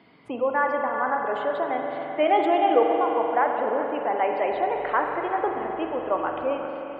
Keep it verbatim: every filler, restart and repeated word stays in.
સિંહોના જે ધામાના દ્રશ્યો છે ને તેને જોઈને લોકોમાં ફફડાટ જરૂરથી ફેલાઈ જાય છે અને ખાસ કરીને તો ધરતીપુત્રોમાં કે